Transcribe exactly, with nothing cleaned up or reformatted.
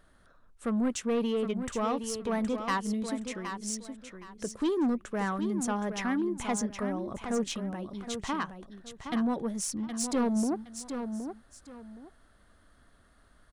from which radiated from which twelve radiated splendid twelve avenues, splendid of avenues of trees. The queen looked round and saw a charming peasant girl approaching by each path, and what was still more, still more, still more,